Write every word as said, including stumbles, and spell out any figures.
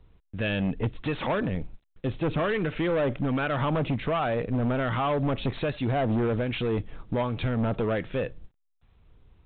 then it's disheartening. It's disheartening to feel like no matter how much you try, and no matter how much success you have, you're eventually long-term not the right fit.